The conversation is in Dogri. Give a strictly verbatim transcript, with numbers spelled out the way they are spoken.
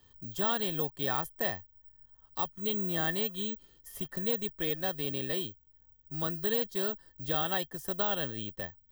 ज्हारें लोकें आस्तै अपने ञ्याणें गी सिक्खने दी प्रेरणा देने लेई मंदरें च जाना इक सधारण रीत ऐ।